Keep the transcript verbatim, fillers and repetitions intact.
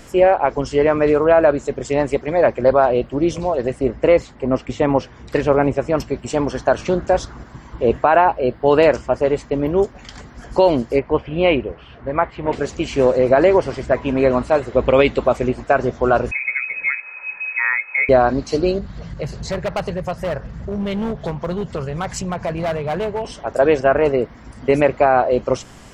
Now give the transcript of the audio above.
a Consellería de Medio Rural, a Vicepresidencia Primeira, que leva eh, turismo, é dicir, tres que nos quixemos, tres organizacións que quixemos estar xuntas eh, para eh, poder facer este menú con eh, cociñeiros de máximo prestixio eh, galegos. Os está aquí Miguel González, que aproveito para felicitarlle pola a Michelin, é ser capaces de facer un menú con produtos de máxima calidade galegos a través da rede de Merca eh,